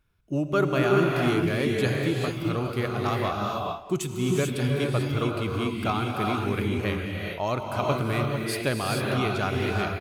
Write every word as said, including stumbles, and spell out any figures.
اوپر بیان کیے گئے جہتی پتھروں کے علاوہ کچھ دیگر جہتی پتھروں کی بھی کان کنی ہو رہی ہے اور کھپت میں استعمال کیے جا رہے ہیں۔